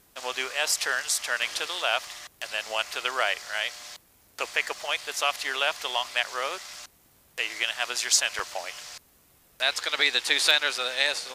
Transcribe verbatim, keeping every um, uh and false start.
And we'll do S turns, turning to the left, and then one to the right, right? So pick a point that's off to your left along that road that you're going to have as your center point. That's going to be the two centers of the S